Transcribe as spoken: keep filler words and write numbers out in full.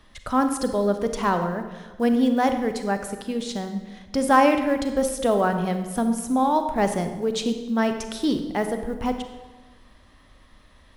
Constable of the Tower, when he led her to execution, desired her to bestow on him some small present which he might keep as a perpetual